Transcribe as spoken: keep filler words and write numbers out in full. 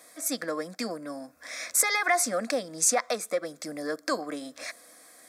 del siglo veintiuno, celebración que inicia este veintiuno de octubre.